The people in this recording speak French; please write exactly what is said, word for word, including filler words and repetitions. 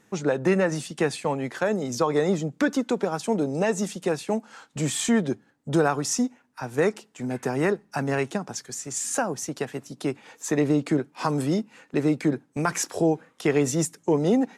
de la dénazification en Ukraine. Ils organisent une petite opération de nazification du sud de la Russie avec du matériel américain, parce que c'est ça aussi qui a fait tiquer. C'est les véhicules Humvee, les véhicules Max Pro qui résistent aux mines.